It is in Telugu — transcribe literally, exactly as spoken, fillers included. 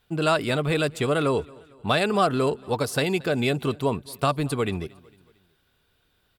వందల ఎనభైల చివరలో మయన్మార్లో ఒక సైనిక నియంతృత్వం స్థాపించబడింది.